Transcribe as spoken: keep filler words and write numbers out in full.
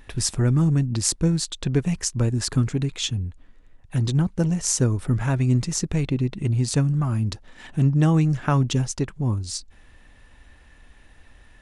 and was for a moment disposed to be vexed by this contradiction, and not the less so from having anticipated it in his own mind, and knowing how just it was.